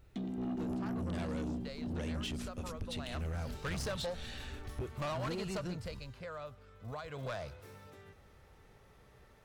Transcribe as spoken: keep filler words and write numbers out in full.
narrow range of, of particular outcomes. Pretty simple, but, but I want to get something taken care of right away.